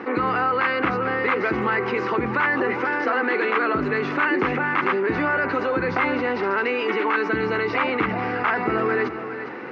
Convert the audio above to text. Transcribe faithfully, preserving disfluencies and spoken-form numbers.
rap 是 my kids 何必反对？少了每个音乐老子得去犯罪。今天每句话都扣着我的心弦，想让你引起公园三零三的信念。I pull away the